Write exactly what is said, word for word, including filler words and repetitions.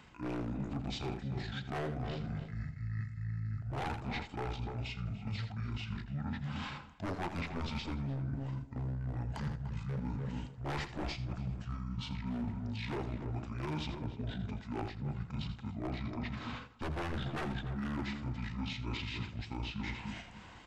ultrapassar todos os traumas e marcas que trazem consigo as experiências duras. Provar que as crianças tenham um ritmo de vida mais próximo daquilo que seja desejável para uma criança, com um conjunto de atividades lúdicas e pedagógicas, também ajudar as mulheres que tantas vezes nestas circunstâncias